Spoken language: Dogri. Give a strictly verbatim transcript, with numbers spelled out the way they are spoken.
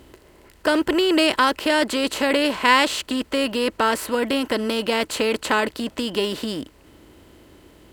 कंपनी ने आखेआ जे छड़े हैश कीते गे पासवर्डें कन्नै गै छेड़छाड़ कीती गेई ही।